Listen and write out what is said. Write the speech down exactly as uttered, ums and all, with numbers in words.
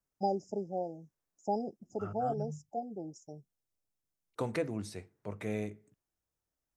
Como el frijol. Son Ah, frijoles con dulce. ¿con qué dulce? Porque